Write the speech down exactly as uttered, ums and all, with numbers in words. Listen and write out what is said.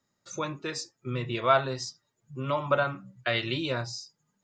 Fuentes medievales nombran a Elías